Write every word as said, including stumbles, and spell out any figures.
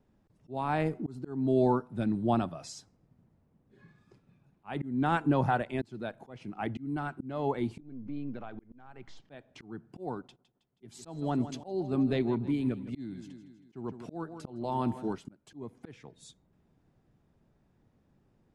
Why was there more than one of us? I do not know how to answer that question. I do not know a human being that I would not expect to report if someone told them they were being abused, to report to law enforcement, to officials.